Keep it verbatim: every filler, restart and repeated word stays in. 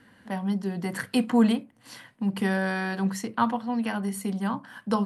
permet de d'être épaulé. Donc, heu, donc c'est important de garder ces liens. Dans